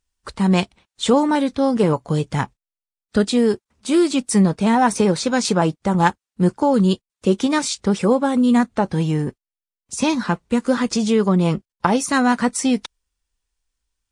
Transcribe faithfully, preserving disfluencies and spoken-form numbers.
くため、小丸峠を越えた。途中、柔術の手合わせをしばしば言ったが、向こうに敵なしと評判になったという。せんはっぴゃくはちじゅうごねん、相沢勝之。